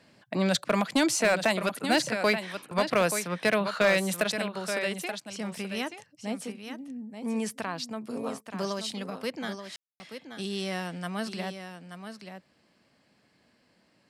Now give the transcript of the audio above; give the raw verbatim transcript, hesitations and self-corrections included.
Немножко промахнемся. Немножко Таня, промахнемся. Вот знаешь, какой Таня, вот, вопрос? Знаешь, какой Во-первых, вопрос? не страшно ли было сюда идти? Всем привет. Знаете, привет. Не страшно было. Не страшно было очень было. любопытно. Было очень любопытно. И, на мой взгляд, и, на мой взгляд,